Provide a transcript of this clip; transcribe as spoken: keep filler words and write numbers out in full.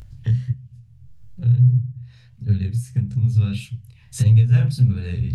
Aynen. Öyle bir sıkıntımız var. Sen gezer misin böyle